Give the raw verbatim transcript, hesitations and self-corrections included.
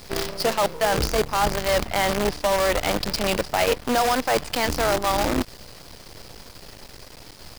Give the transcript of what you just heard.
to help them stay positive and move forward and continue to fight. No one fights cancer alone.